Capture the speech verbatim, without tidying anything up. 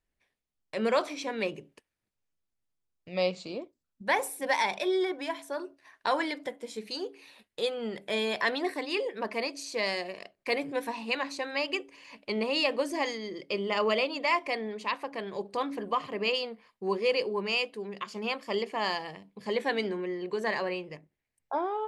مرات هشام ماجد. ماشي. بس بقى اللي بيحصل او اللي بتكتشفيه ان آه، امينه خليل ما كانتش آه، كانت مفهمه هشام ماجد ان هي جوزها ال- الاولاني ده كان مش عارفه، كان قبطان في البحر باين وغرق ومات، وم- عشان هي مخلفه مخلفه منه من جوزها الاولاني ده. اه